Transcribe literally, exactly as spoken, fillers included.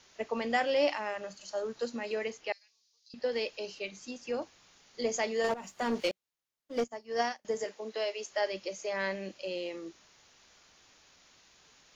recomendarle a nuestros adultos mayores que hagan un poquito de ejercicio les ayuda bastante. Les ayuda desde el punto de vista de que sean... Eh,